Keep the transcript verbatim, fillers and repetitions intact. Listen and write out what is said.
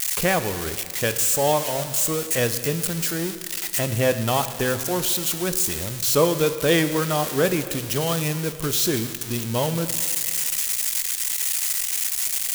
cavalry had fought on foot as infantry, and had not their horses with them, so that they were not ready to join in the pursuit the moment